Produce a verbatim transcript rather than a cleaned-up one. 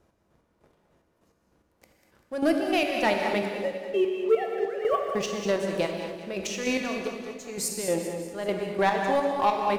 When looking at your dynamic, Christian notes again. Make sure you don't get it too soon. Let it be gradual all the way